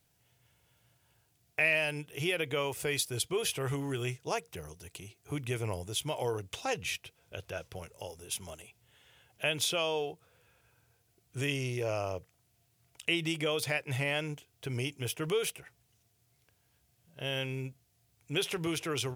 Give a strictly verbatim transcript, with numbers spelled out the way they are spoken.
And he had to go face this booster who really liked Daryl Dickey, who'd given all this money, or had pledged at that point all this money. And so the uh, A D goes hat in hand to meet Mister Booster. And Mister Booster is a